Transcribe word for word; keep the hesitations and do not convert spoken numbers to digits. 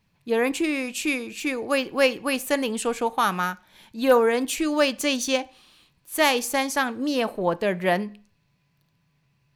有人去去去为为为森林说说话吗？有人去为这些在山上灭火的人